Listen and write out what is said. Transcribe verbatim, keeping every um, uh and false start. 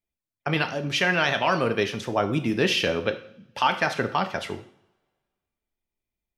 I mean, Sharon and I have our motivations for why we do this show, but podcaster to podcaster,